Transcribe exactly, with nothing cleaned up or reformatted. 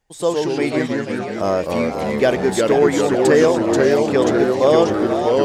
social media. Uh, if you, you got a good story you want to tell, tell, kill a good bug.